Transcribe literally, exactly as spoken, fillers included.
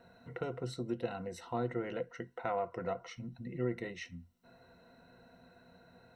The purpose of the dam is hydroelectric power production and irrigation.